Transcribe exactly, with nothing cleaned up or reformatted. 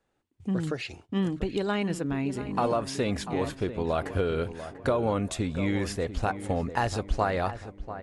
Mm. Refreshing. Mm, but Elaine is amazing. I love seeing sports people like her go on to use their platform as a player